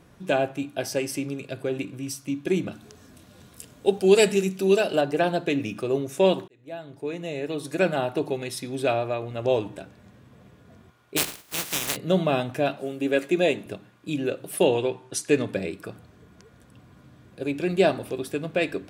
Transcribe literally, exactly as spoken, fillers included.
dati assai simili a quelli visti prima. Oppure addirittura la grana pellicola, un forte bianco e nero sgranato come si usava una volta. E infine non manca un divertimento, il foro stenopeico. Riprendiamo foro stenopeico.